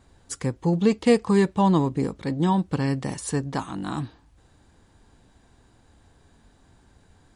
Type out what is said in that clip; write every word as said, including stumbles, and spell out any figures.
publike koji je ponovo bio pred njom pre deset dana.